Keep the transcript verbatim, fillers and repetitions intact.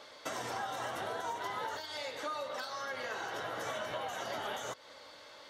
Hey, Coach, how are you?